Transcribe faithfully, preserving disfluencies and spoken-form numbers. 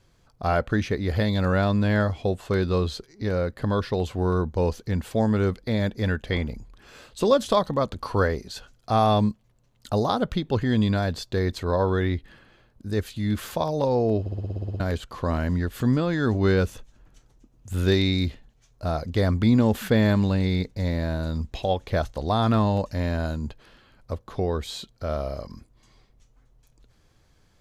I appreciate you hanging around there. Hopefully those uh, commercials were both informative and entertaining. So let's talk about the craze. Um, a lot of people here in the United States are already, if you follow organized crime, you're familiar with the uh, Gambino family and Paul Castellano and, of course, um,